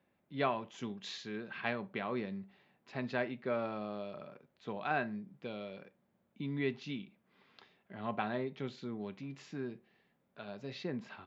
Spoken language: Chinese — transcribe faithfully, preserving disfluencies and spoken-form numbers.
要主持还有表演，参加一个左岸的音乐季。然后本来就是我第一次呃在现场